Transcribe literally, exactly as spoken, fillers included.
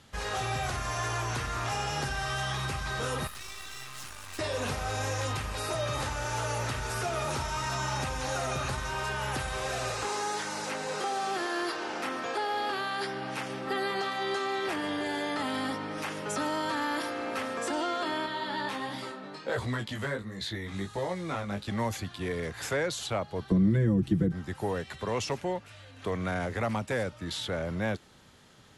Έχουμε κυβέρνηση λοιπόν, ανακοινώθηκε χθες από τον νέο κυβερνητικό εκπρόσωπο, τον γραμματέα της νέας